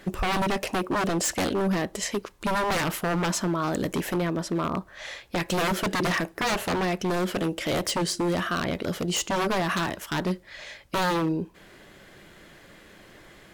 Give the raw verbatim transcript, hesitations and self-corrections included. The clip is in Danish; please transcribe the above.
Jeg prøver lidt at knække ud af den skal nu her. Det skal ikke blive med at forme mig så meget, eller definere mig så meget. Jeg er glad for det, det har gjort for mig. Jeg er glad for den kreative side, jeg har. Jeg er glad for de styrker, jeg har fra det. Øhm,